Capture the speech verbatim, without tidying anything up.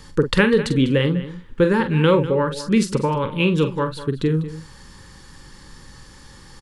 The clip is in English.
pretended to be lame, but that no horse, least of all an angel horse, would do.